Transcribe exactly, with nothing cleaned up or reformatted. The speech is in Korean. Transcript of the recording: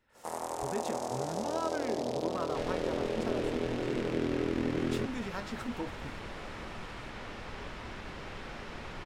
도대체 얼마를 모더나나 화이자가 생산할 수 있는지 미친듯이 하치는 부분이